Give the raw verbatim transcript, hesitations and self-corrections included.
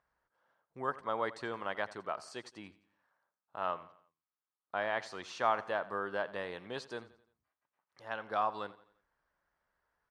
Worked my way to him, and I got to about sixty. Um, I actually shot at that bird that day and missed him. Had him gobbling.